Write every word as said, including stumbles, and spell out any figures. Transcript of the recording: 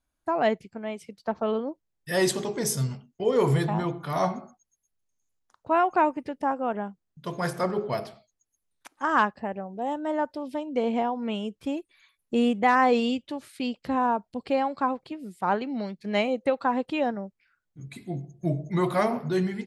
Tá elétrico, não é isso que tu tá falando? É isso que eu tô pensando. Ou eu vendo Tá. meu carro, Qual é o carro que tu tá agora? tô com a S W quatro. Ah, caramba, é melhor tu vender realmente e daí tu fica, porque é um carro que vale muito, né? Teu carro é que ano? O, que- o, o meu carro,